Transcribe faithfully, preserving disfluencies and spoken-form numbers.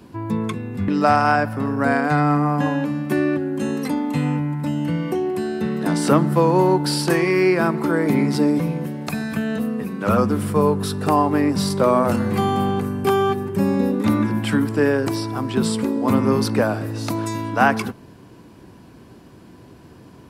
Life around. Now some folks say I'm crazy, and other folks call me a star. The truth is, I'm just one of those guys that likes to